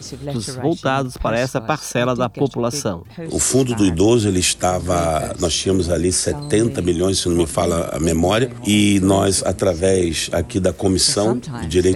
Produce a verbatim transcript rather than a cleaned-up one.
voltados para essa parcela da população. O fundo do idoso, ele estava, nós tínhamos ali setenta milhões, se não me falha a memória, e nós, através aqui da Comissão de Direitos